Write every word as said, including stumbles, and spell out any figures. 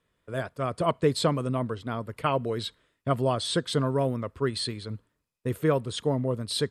that. Uh, to update some of the numbers now, the Cowboys have lost six in a row in the preseason. They failed to score more than six